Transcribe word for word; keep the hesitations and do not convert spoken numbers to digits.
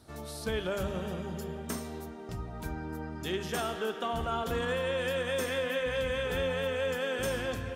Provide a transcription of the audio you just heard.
C'est l'heure déjà de t'en aller.